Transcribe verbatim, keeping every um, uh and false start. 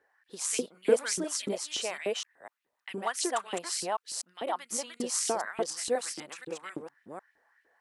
He sat nervously in his chair, and once or twice might have been seen to start as the servant entered the room.